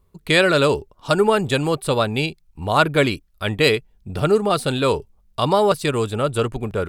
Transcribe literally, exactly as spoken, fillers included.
కేరళలో హనుమాన్ జన్మోత్సవాన్ని మార్గళి అంటే ధనుర్మాసంలో అమావాస్య రోజున జరుపుకుంటారు.